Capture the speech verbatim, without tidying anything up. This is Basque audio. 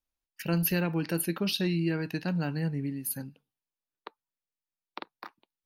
Frantziara bueltatzeko sei hilabetetan lanean ibili zen.